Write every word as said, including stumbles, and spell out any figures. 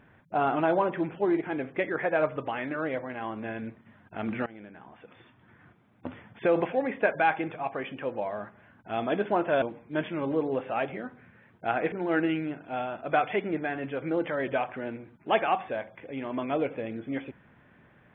Uh, and I wanted to implore you to kind of get your head out of the binary every now and then um, during an analysis. So before we step back into Operation Tovar, um, I just wanted to mention a little aside here. Uh, if you're learning uh, about taking advantage of military doctrine like OPSEC, you know, among other things, and you're